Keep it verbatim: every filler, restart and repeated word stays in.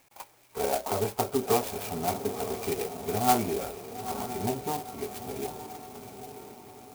Redactar estatutos es un arte que requiere gran habilidad, conocimiento y experiencia.